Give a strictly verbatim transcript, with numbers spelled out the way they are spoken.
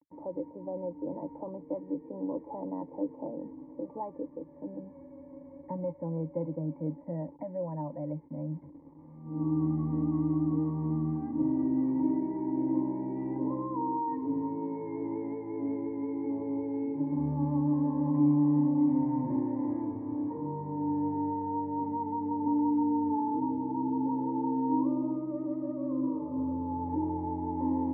positive energy, and I promise everything will turn out okay, just like it did for me. And this song is dedicated to everyone out there listening.